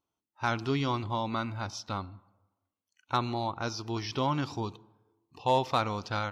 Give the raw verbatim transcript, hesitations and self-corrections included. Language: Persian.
هر دوی آنها من هستم، اما از وجدان خود پا فراتر